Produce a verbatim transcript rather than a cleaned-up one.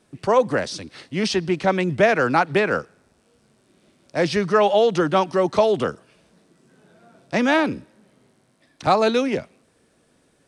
progressing. You should be becoming better, not bitter. As you grow older, don't grow colder. Amen. Hallelujah.